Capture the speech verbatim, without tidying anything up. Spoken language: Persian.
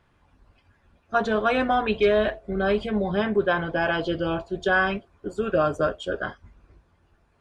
حاج آقای ما میگه اونایی که مهم بودن و درجه دار تو جنگ زود آزاد شدن.